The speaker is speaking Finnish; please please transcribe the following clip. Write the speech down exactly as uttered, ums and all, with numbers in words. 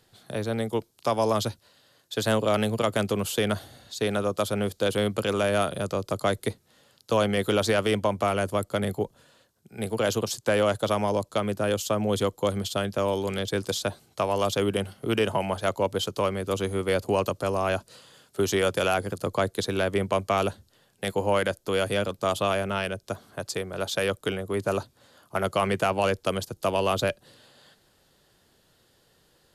ei se niin kuin, tavallaan se, se seura on niin kuin rakentunut siinä, siinä tota sen yhteisön ympärille ja, ja tota kaikki toimii kyllä siellä vimpan päälle, että vaikka niin kuin, niin kuin resurssit ei ole ehkä samaa luokkaa mitä jossain muissa joukkoissa, missä on niitä ollut, niin silti se tavallaan se ydin, ydinhomma siellä Kopissa toimii tosi hyvin, että huolta pelaa ja fysiot ja lääkärit on kaikki silleen vimpan päälle niin kuin hoidettu ja hierontaa saa ja näin, että, että siinä mielessä ei ole kyllä niin kuin itsellä ainakaan mitään valittamista, että tavallaan se